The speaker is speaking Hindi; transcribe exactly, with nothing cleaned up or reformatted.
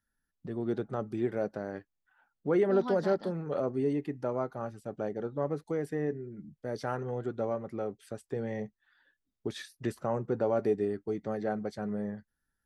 देखोगे तो इतना भीड़ रहता है। वही है, मतलब तो बहुत अच्छा, ज्यादा। तुम अब यही है कि दवा कहाँ से सप्लाई करो, तो तुम्हारे पास कोई ऐसे पहचान में हो जो दवा मतलब सस्ते में कुछ डिस्काउंट पे दवा दे दे, कोई तुम्हारी जान पहचान में?